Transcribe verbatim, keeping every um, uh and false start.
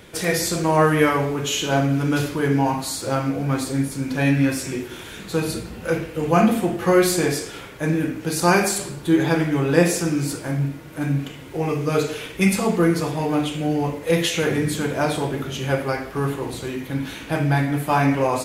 test scenario which um, the mythware marks um, almost instantaneously. So it's a, a wonderful process, and besides do, having your lessons and, and all of those, Intel brings a whole bunch more extra into it as well, because you have like peripherals, so you can have magnifying glass.